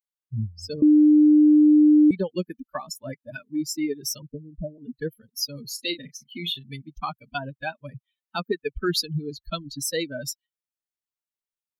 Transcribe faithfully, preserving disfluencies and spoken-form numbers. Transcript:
Mm-hmm. So we don't look at the cross like that. We see it as something entirely different. So state execution, maybe talk about it that way. How could the person who has come to save us